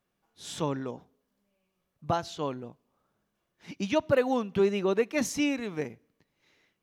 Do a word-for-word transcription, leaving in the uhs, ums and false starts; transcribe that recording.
solo. Va solo. Y yo pregunto y digo, ¿de qué sirve